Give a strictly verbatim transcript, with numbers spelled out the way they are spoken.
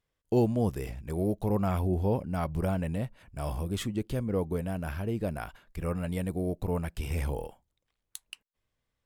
Ũmũthĩ nĩ gũgũkorwo na huho na mbura nene, na oho gĩcunjĩ kĩa mĩrongo ĩnana harĩ igana kĩronania nĩ gũgũkorwo na kĩheho.